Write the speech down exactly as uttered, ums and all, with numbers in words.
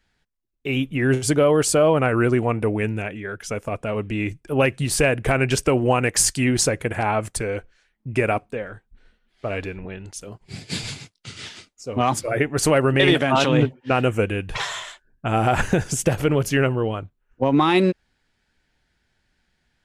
eight years ago or so, and I really wanted to win that year because I thought that would be, like you said, kind of just the one excuse I could have to get up there, but I didn't win. So, so, well, so I so I remain eventually unnovated. Uh, Stefan, what's your number one? Well, mine